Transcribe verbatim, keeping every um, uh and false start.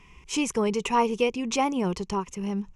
She's going to try to get Eugenio to talk to him.